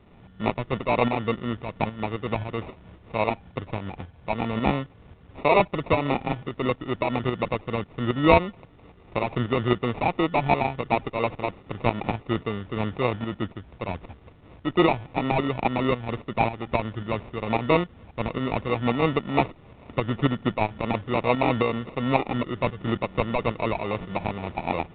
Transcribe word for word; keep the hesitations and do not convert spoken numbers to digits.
Maka ketika Ramadan ini datang, maka kita harus sholat berjamaah. Karena memang sholat berjamaah itu lebih utama daripada sholat sendirian. Sholat sendirian dihitung satu pahala, tetapi kalau sholat berjamaah dihitung dengan dua puluh tujuh derajat. Itulah amal-amal yang harus kita lakukan di bulan Ramadan, karena ini adalah momentum emas bagi diri kita, karena di Ramadan semua amal ibadah dilipatkan oleh Allah Subhanahu wa Ta'ala.